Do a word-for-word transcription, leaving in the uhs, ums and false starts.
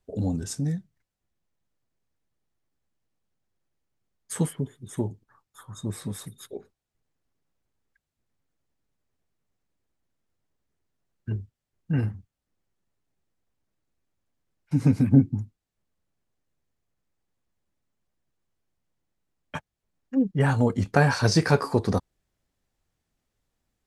思うんですね。そうそうそうそう。そうそうそうそう。うん。うん。いや、もういっぱい恥かくことだ。